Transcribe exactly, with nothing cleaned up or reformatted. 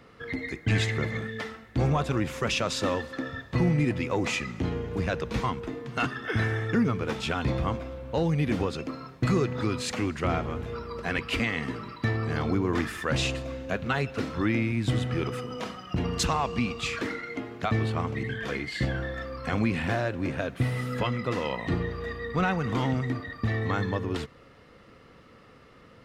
The East River. When we wanted to refresh ourselves, who needed the ocean? We had the pump. You remember the Johnny pump? All we needed was a good, good screwdriver and a can, and we were refreshed. At night, the breeze was beautiful. Tar Beach, that was our meeting place. And we had, we had fun galore. When I went home, my mother was